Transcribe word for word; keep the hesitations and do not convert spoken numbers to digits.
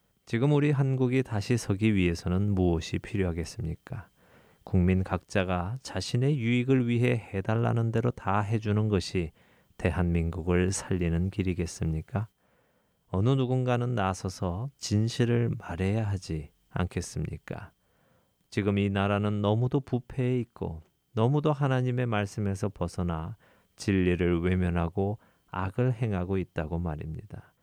지금 우리 한국이 다시 서기 위해서는 무엇이 필요하겠습니까? 국민 각자가 자신의 유익을 위해 해달라는 대로 다 해주는 것이 대한민국을 살리는 길이겠습니까? 어느 누군가는 나서서 진실을 말해야 하지 않겠습니까? 지금 이 나라는 너무도 부패해 있고 너무도 하나님의 말씀에서 벗어나 진리를 외면하고 악을 행하고 있다고 말입니다.